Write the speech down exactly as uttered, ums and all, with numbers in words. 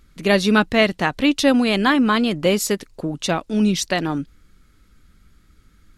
građima Perta, pri čemu je najmanje deset kuća uništeno.